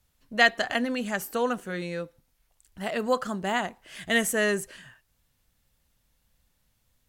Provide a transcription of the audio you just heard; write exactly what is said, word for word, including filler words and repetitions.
that the enemy has stolen from you, that it will come back. And it says,